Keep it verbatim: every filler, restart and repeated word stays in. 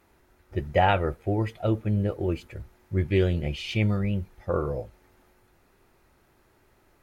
The diver forced open the oyster, revealing a shimmering pearl.